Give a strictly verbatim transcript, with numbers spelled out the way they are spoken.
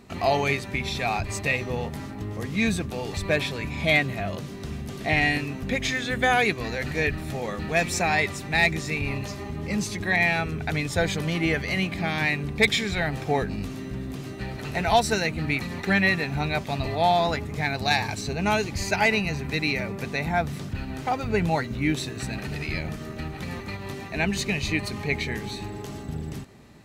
always be shot stable or usable, especially handheld. And pictures are valuable. They're good for websites, magazines, Instagram, I mean social media of any kind. Pictures are important. And also they can be printed and hung up on the wall, like they kind of last. So they're not as exciting as a video, but they have probably more uses than a video. And I'm just gonna shoot some pictures